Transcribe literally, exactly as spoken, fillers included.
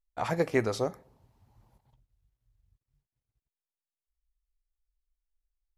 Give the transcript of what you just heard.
حاجة كده صح؟